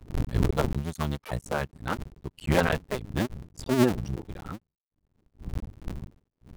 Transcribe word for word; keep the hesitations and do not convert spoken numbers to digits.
우리가 우주선이 발사할 때나 또 귀환할 때 입는 선내 우주복이랑